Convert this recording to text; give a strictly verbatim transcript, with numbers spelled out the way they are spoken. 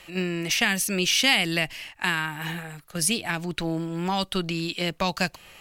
Mm, Charles Michel ha, così, ha avuto un moto di eh, poca